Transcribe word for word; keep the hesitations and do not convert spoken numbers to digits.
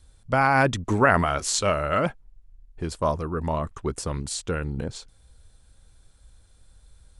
"Bad grammar, sir," his father remarked with some sternness.